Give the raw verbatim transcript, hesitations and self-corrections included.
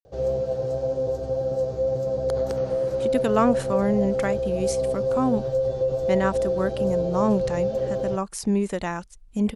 She took a long thorn and tried to use it for a comb, and after working a long time had the lock smoothed out into